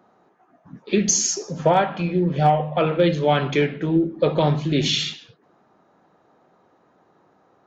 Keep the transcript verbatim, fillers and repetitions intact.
It's what you have always wanted to accomplish.